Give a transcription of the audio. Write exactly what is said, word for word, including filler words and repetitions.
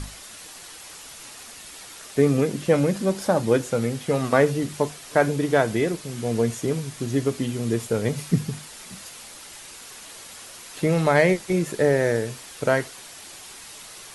Tem muito, tinha muitos outros sabores também. Tinha um mais de focado em brigadeiro, com bombom em cima. Inclusive eu pedi um desse também. Tinha um mais é, pra